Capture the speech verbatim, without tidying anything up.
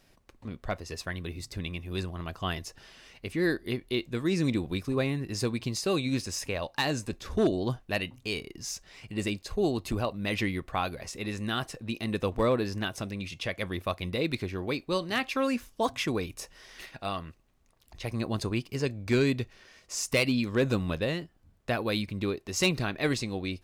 let me preface this for anybody who's tuning in who isn't one of my clients. If you're, if, it, the reason we do a weekly weigh-in is so we can still use the scale as the tool that it is. It is a tool to help measure your progress. It is not the end of the world. It is not something you should check every fucking day because your weight will naturally fluctuate. Um, checking it once a week is a good, steady rhythm with it. That way you can do it the same time every single week